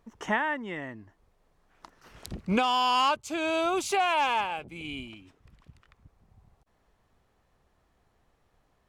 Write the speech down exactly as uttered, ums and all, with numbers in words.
Canyon. Not too shabby.